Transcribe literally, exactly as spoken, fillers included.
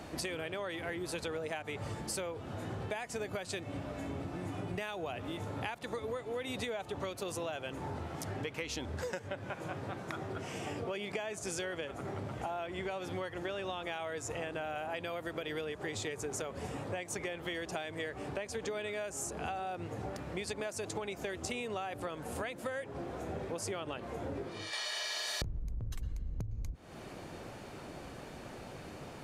Too, and I know our, our users are really happy. So back to the question, now what? After where, where do you do after Pro Tools eleven? Vacation. Well, you guys deserve it. Uh, you guys have been working really long hours, and uh, I know everybody really appreciates it. So thanks again for your time here. Thanks for joining us. Um, Music Messa twenty thirteen, live from Frankfurt. We'll see you online.